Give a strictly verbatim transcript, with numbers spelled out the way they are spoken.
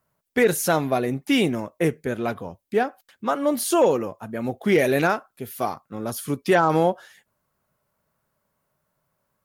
per San Valentino e per la coppia, ma non solo, abbiamo qui Elena che fa, non la sfruttiamo,